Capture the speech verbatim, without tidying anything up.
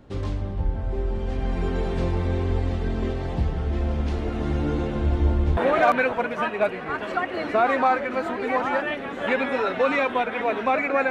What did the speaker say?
आप मेरे को परमिशन दिखा दीजिए। सारी मार्केट में शूटिंग हो रही है, ये बिल्कुल बोलिए आप मार्केट वाले मार्केट वाले